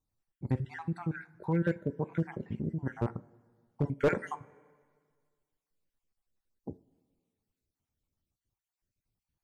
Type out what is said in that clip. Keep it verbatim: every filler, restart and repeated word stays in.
metiendo la cola como otro número, con perro.